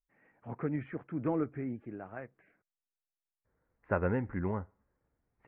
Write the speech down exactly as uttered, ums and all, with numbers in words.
reconnu surtout dans le pays qui l'arrête. Ça va même plus loin.